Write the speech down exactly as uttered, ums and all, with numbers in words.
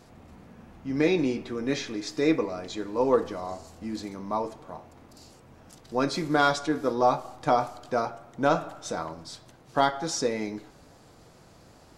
You may need to initially stabilize your lower jaw using a mouth prop. Once you've mastered the la, ta, da, na sounds, practice saying